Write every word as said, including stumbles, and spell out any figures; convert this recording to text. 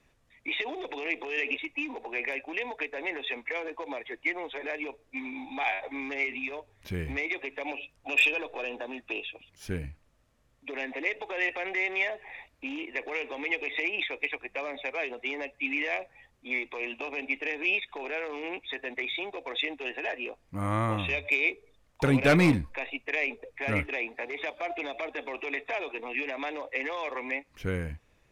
Y segundo, porque no hay poder adquisitivo, porque calculemos que también los empleados de comercio tienen un salario medio, sí. medio que estamos no llega a los cuarenta mil pesos. Sí. Durante la época de pandemia, y de acuerdo al convenio que se hizo, aquellos que estaban cerrados y no tenían actividad, y por el doscientos veintitrés bis cobraron un setenta y cinco por ciento del salario. Ah. O sea que treinta mil. Casi treinta, casi claro. treinta. De esa parte, una parte aportó el Estado, que nos dio una mano enorme. Sí.